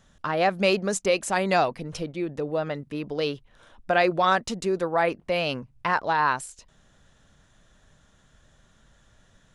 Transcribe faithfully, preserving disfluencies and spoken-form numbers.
"I have made mistakes, I know," continued the woman feebly, "but I want to do the right thing, at last."